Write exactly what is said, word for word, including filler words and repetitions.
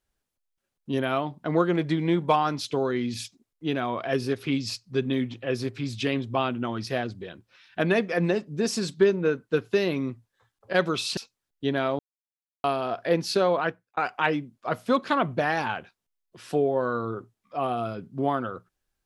you know, and we're going to do new Bond stories, you know, as if he's the new, as if he's James Bond and always has been. And they, and th- this has been the, the thing ever since, you know? Uh, and so I, I, I feel kind of bad for uh, Warner